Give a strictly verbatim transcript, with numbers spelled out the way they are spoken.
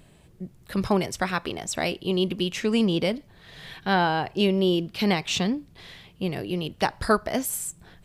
components for happiness, right? You need to be truly needed. Uh, you need connection. You know, you need that purpose.